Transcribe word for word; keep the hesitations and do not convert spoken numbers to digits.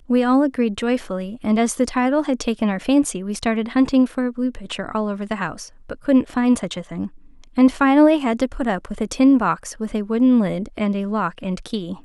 We all agreed joyfully, and as the title had taken our fancy, we started hunting for a blue pitcher all over the house, but couldn't find such a thing, and finally had to put up with a tin box with a wooden lid and a lock and key.